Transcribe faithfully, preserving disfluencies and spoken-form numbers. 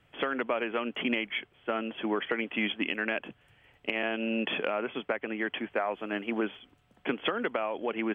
concerned about his own teenage sons who were starting to use the internet. And uh, this was back in the year two thousand, and he was concerned about what he was